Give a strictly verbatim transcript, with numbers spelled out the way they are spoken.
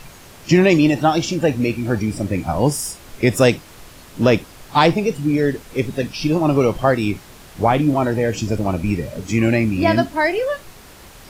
Do you know what I mean? It's not like she's, like, making her do something else. It's like, like, I think it's weird if it's like, she doesn't want to go to a party. Why do you want her there if she doesn't want to be there? Do you know what I mean? Yeah, the party looked